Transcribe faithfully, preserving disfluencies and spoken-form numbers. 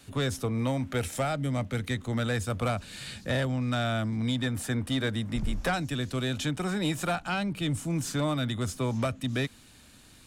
Questo non per Fabio, ma perché, come lei saprà, è un, un idem sentire di, di, di tanti elettori del centro-sinistra, anche in funzione di questo battibecco